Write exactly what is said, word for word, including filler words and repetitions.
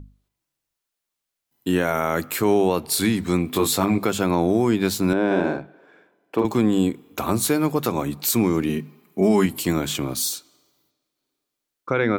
いやー、今日は随分と参加者が多いですね。特に男性の方がいつもより多い気がします。彼が